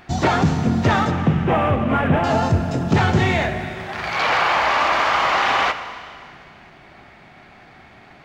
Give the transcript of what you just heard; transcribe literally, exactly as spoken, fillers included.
Jump, jump, oh my love, jump in.